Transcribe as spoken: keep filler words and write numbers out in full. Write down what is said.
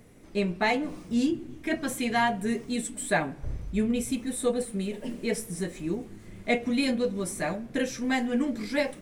empenho e capacidade de execução. E o município soube assumir esse desafio, acolhendo a doação, transformando-a num projeto